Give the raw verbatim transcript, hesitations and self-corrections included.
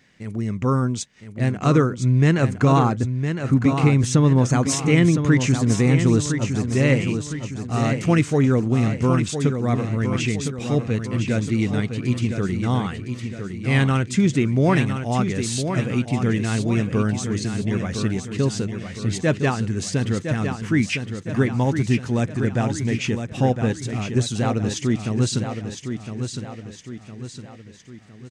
and William Burns and, William and other Burns men of God men of who God, became some of the most outstanding preachers and evangelists of the day. twenty-four-year-old uh, William Burns took Robert Murray M'Cheyne's pulpit in Dundee in eighteen thirty-nine. And on a Tuesday morning in August of eighteen thirty-nine, William Burns was in the nearby city of Kilsyth. He stepped out into the center of town to preach. A great multitude collected about his makeshift pulpit. Uh, this was out in the streets. Now listen.